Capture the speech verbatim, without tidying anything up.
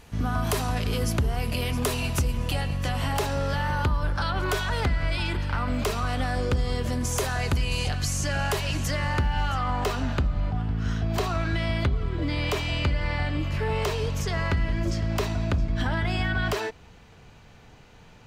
My heart is begging me to get the hell out of my head. I'm gonna live inside the upside down for a minute and pretend, honey, I'm a